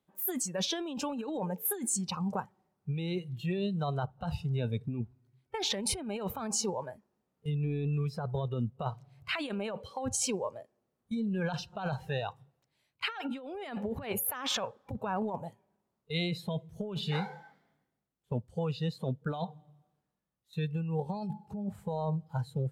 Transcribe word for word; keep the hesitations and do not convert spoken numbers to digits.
自己的生命中由我们自己掌管。Mais Dieu n'en a pas fini avec nous. 但神却没有放弃我们。Il ne nous abandonne pas. 他也没有抛弃我们。Il ne lâche pas l'affaire. 他永远不会撒手不管我们。Et son projet, son projet, son plan, c'est de nous rendre conformes à son